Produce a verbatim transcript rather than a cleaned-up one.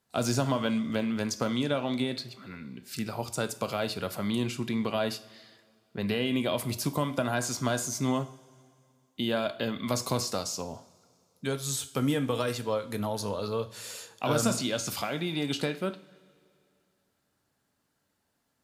Also ich sag mal, wenn wenn wenn es bei mir darum geht, ich meine, viel Hochzeitsbereich oder Familienshooting-Bereich, wenn derjenige auf mich zukommt, dann heißt es meistens nur, ja, äh, was kostet das so? Ja, das ist bei mir im Bereich aber genauso. Also, aber ähm, ist das die erste Frage, die dir gestellt wird?